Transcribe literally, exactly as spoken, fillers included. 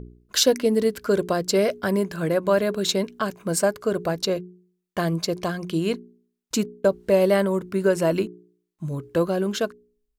लक्ष केंद्रीत करपाचे आनी धडे बरे भशेन आत्मसात करपाचे तांचे तांकीर चित्त पेल्यान ओडपी गजाली मोडटो घालूंक शकतात.